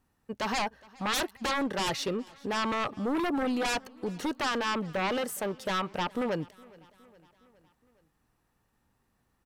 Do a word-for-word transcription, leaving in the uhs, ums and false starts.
मार्क्डौन् राशिं नाम मूलमूल्यात् उद्धृतानां डालर् संख्यां प्राप्नुवन्ति।